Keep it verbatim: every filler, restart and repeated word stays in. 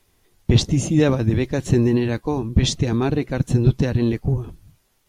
Pestizida bat debekatzen denerako beste hamarrek hartzen dute haren lekua.